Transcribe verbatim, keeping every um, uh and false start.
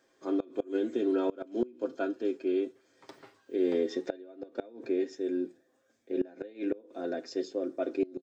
trabajando actualmente en una obra muy importante que eh, se está llevando a cabo, que es el, el arreglo al acceso al parque industrial